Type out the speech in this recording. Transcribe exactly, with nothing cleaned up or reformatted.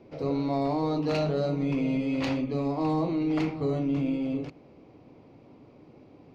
تو مادرمی دعام میکنی